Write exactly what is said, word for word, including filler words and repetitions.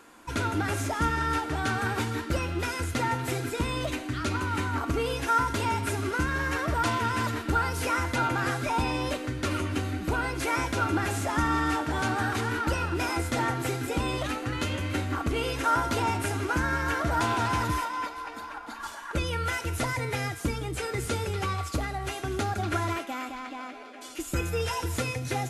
sixty-eight just